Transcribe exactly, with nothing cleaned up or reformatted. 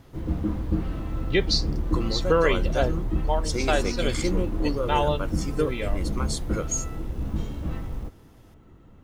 Gibson is buried at Morningside Cemetery in Malin, New York.